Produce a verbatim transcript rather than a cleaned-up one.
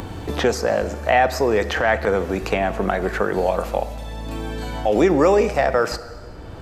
It's just as absolutely attractive as we can for migratory waterfowl. Well, we really had our